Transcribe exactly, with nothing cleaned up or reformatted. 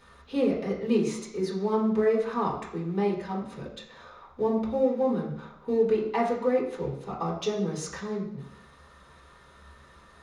Here at least is one brave heart we may comfort, one poor woman who will be ever grateful for our generous kindness.